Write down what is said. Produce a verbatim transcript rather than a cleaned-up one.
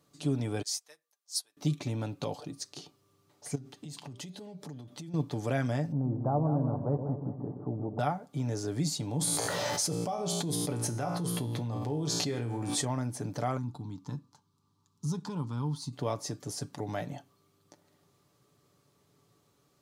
университет Свети Климент Охридски. След изключително продуктивното време на издаване на вестниците Свобода и Независимост, съвпадащо с председателството на Българския революционен централен комитет, за Каравелов ситуацията се променя.